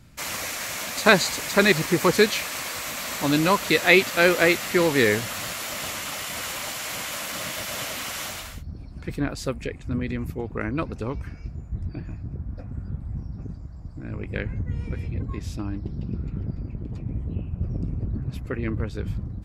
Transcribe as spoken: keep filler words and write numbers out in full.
Test ten eighty p footage on the Nokia eight oh eight PureView. Picking out a subject in the medium foreground, not the dog. There we go, looking at this sign. It's pretty impressive.